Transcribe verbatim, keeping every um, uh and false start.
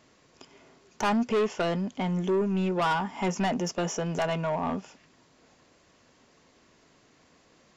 Tan Paey Fern and Lou Mee Wah has met this person that I know of.